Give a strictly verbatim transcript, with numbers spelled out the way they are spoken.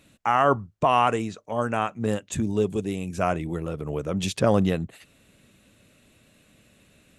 our bodies are not meant to live with the anxiety we're living with. I'm just telling you.